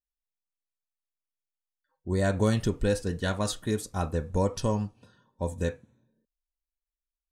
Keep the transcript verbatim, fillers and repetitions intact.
We are going to place the JavaScripts at the bottom of the